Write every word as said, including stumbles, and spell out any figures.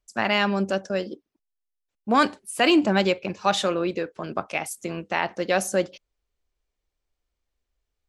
ezt már elmondtad, hogy mond, szerintem egyébként hasonló időpontba kezdtünk, tehát hogy az, hogy